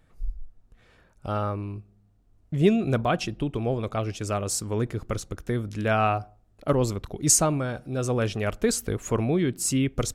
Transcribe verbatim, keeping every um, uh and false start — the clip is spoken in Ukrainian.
Ем, він не бачить тут, умовно кажучи, зараз великих перспектив для розвитку. І саме незалежні артисти формують ці перспективи.